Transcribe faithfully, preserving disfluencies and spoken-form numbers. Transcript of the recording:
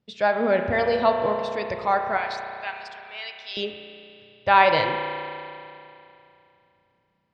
This driver, who had apparently helped orchestrate the car crash that Mister Maneki died in.